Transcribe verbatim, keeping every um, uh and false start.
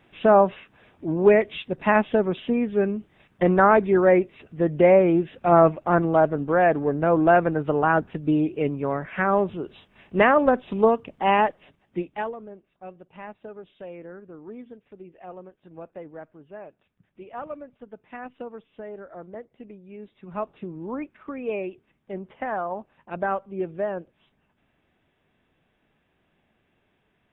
itself, which the Passover season inaugurates the days of unleavened bread, where no leaven is allowed to be in your houses. Now let's look at the elements of the Passover Seder, the reason for these elements and what they represent. The elements of the Passover Seder are meant to be used to help to recreate and tell about the events